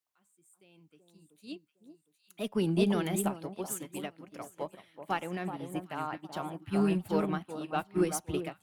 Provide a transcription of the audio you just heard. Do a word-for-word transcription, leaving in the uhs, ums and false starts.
assistente Kiki e quindi non è stato possibile purtroppo fare una visita, diciamo, più informativa, più esplicativa.